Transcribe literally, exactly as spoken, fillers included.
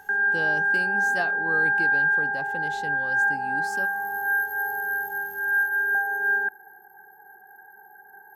The things that were given for definition was the use of